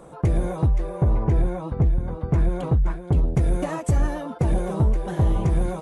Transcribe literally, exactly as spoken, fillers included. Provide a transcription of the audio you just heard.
Girl, girl, girl, girl, girl, that time, girl.